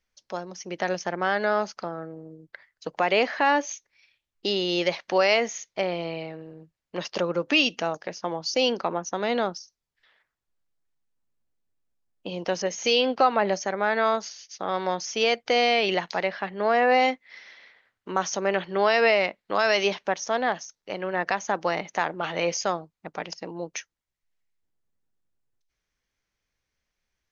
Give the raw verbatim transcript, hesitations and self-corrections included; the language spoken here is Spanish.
Podemos invitar a los hermanos con sus parejas y después em, nuestro grupito, que somos cinco más o menos. Y entonces cinco más los hermanos somos siete y las parejas nueve, más o menos nueve, nueve, diez personas en una casa pueden estar. Más de eso me parece mucho.